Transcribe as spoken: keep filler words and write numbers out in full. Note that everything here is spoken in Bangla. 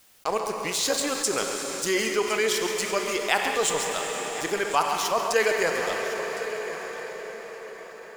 আমার তো বিশ্বাসই হচ্ছে না যে এই দোকানে সবজিপাতি এতটা সস্তা, যেখানে বাকি সব জায়গাতে এতটা।